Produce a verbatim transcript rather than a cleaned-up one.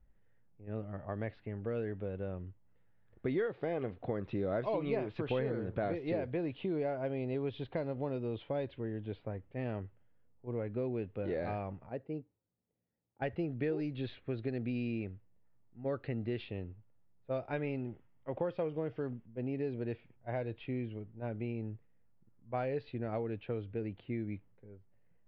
you know, our, our Mexican brother, but um. But you're a fan of Quarantillo. I've oh, seen yeah, you support sure. him in the past. B yeah, too. Billy Q. I, I mean, it was just kind of one of those fights where you're just like, damn, what do I go with? But yeah. um, I think, I think Billy just was going to be more conditioned. So I mean, of course, I was going for Benitez, but if I had to choose with not being biased, you know, I would have chose Billy Q because